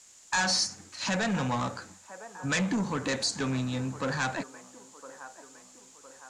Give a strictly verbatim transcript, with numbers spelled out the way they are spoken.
As Theban Nomaq, Mentuhotep's dominion perhaps